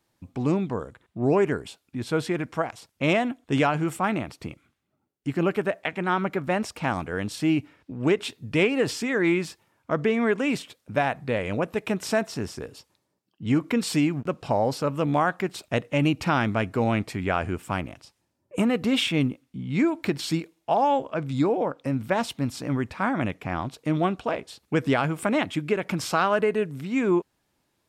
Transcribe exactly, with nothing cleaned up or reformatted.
Bloomberg, Reuters, the Associated Press, and the Yahoo Finance team. You can look at the economic events calendar and see which data series are being released that day and what the consensus is. You can see the pulse of the markets at any time by going to Yahoo Finance. In addition, you could see all of your investments in retirement accounts in one place. With Yahoo Finance, you get a consolidated view